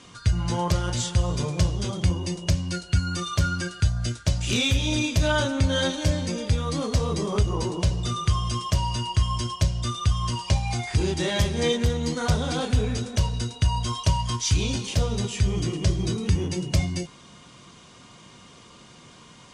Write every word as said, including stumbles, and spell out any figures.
몰아쳐도 비가 내려도 그대는 나를 지켜주는